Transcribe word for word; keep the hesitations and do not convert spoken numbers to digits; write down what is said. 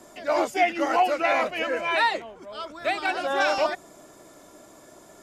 You said you won't drive for him tonight? Hey, they ain't got no drive.